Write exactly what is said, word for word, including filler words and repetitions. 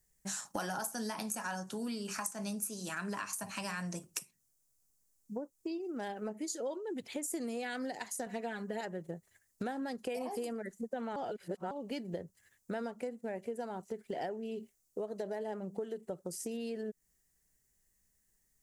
ولا اصلا لا انت على طول حاسه ان انت عامله احسن حاجه عندك؟ بصي، ما ما فيش ام بتحس ان هي عامله احسن حاجه عندها ابدا. مهما كانت هي مركزه مع الطفل جدا، مهما كانت مركزه مع الطفل قوي، واخده بالها من كل التفاصيل.